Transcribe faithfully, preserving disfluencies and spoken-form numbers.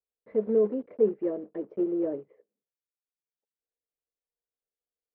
Chefnogi cleifion eu teuluoedd.